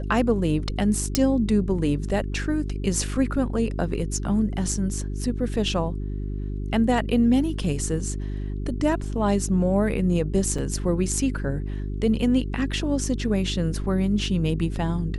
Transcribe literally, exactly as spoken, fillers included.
I believed and still do believe that truth is frequently of its own essence superficial, and that in many cases the depth lies more in the abysses where we seek her than in the actual situations wherein she may be found.